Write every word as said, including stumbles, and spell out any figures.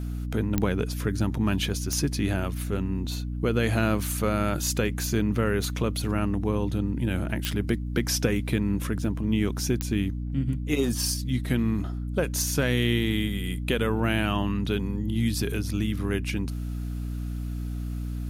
in the way that, for example, Manchester City have, and where they have uh, stakes in various clubs around the world, and, you know, actually a big, big stake in, for example, New York City, mm-hmm. is you can, let's say, get around and use it as leverage and